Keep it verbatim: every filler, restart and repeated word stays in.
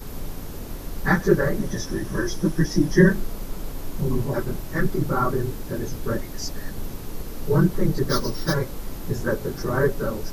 After that, you just reverse the procedure, and we have an empty bobbin that is ready to spin. One thing to double check is that the drive belt